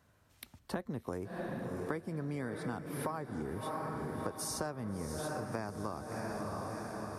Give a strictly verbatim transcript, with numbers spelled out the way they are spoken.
Technically, breaking a mirror is not five years, but seven years of bad luck.